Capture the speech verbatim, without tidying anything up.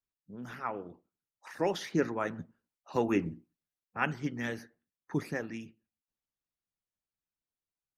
nghawl, Rhoshirwaun Hywyn, Anhunedd Pwllheli.